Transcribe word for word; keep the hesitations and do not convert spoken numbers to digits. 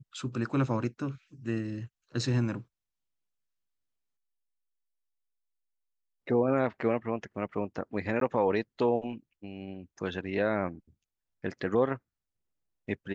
su película favorita de ese género. Qué buena, qué buena pregunta, qué buena pregunta. Mi género favorito, mm, pues sería el terror. Mi